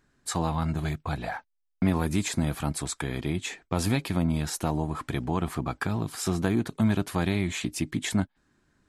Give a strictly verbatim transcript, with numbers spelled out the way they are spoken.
Лавандовые поля. Мелодичная французская речь, позвякивание столовых приборов и бокалов создают умиротворяющий, типично